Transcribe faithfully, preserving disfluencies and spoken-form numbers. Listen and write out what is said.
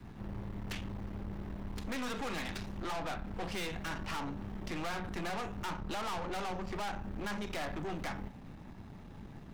ไม่รู้จะพูดไงเราแบบโอเคอ่ะทำถึงว่าถึงแม้ว่าอ่ะแล้วเราแล้วเราก็คิดว่าหน้าที่แกคือผู้กำกับ